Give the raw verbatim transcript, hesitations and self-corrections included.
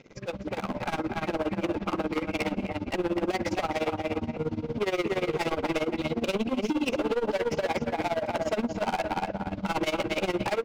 So, you know, um, I feel like in the palm of your hand, and, and then the next slide really, really highlighted it. And you can see a little bit of our, our sunspot on it, and I would